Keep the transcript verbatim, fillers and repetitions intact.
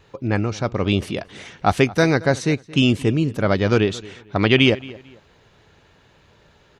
na nosa provincia. Afectan a case quince mil traballadores, a maioría